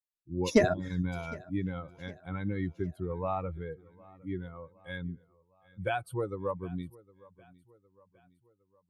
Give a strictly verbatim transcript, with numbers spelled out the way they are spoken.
What, yeah. when, uh, yeah. you know, and, and I know you've been through a lot of it, you know, and that's where the rubber meets.